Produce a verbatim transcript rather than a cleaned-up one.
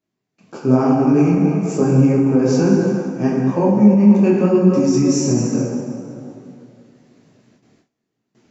Clanley Furnier Crescent, and Communicable Disease Center.